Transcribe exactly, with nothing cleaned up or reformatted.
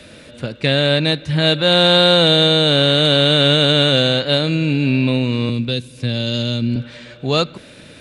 فكانت هباء منبثا.